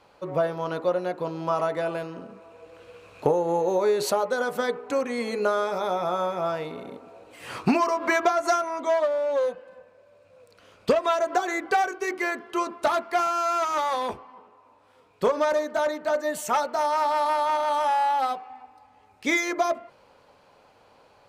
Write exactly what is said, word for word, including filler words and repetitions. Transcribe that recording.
ভাই মনে করেন এখন মারা গেলেন, কই সাদের ফ্যাক্টরি নাই। মুরব্বি বাজান গো, তোমার দাড়িটার দিকে একটু তাকাও। তোমার এই দাড়িটা যে সাদা, কি বাপ